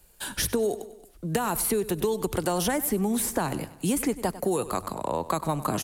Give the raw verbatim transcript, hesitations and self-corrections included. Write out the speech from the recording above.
что да, все это долго продолжается, и мы устали. Есть ли такое, как, как вам кажется?